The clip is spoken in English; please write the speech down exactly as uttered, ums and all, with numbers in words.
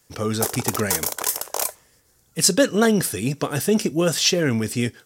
composer Peter Graham. It's a bit lengthy, but I think it worth sharing with you